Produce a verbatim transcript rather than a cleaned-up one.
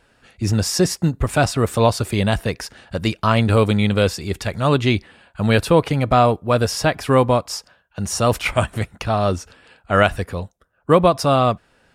He's an assistant professor of philosophy and ethics at the Eindhoven University of Technology, and we are talking about whether sex robots and self-driving cars are ethical. Robots are